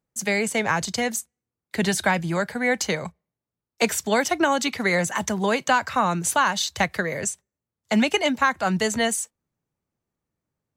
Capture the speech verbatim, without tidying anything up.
very same adjectives could describe your career too. Explore technology careers at Deloitte.com slash tech careers and make an impact on business,